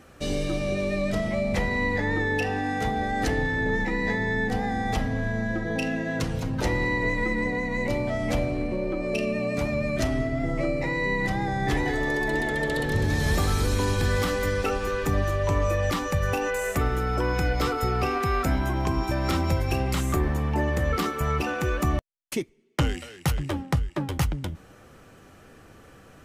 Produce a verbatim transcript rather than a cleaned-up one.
Kick.